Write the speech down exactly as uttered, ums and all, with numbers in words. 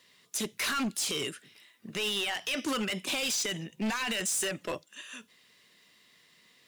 to come to. The uh, implementation, not as simple.